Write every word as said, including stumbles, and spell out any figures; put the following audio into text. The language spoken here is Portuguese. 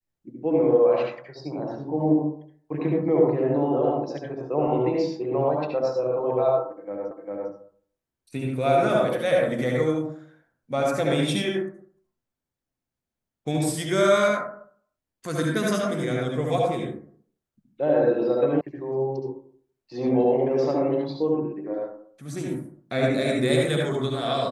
E, pô, meu, eu acho que, tipo assim, assim como. Porque, meu, querendo ou não, essa questão, não tem, ele não vai te considerar tão errado, tá ligado? Tá ligado? Sim, claro. Não, mas, é, ele quer que eu basicamente consiga fazer ele pensar também, né? Eu provoque ele. É, exatamente. Tu desenvolve um pensamento sobre, tá ligado? Tipo assim, a, a ideia que ele abordou na aula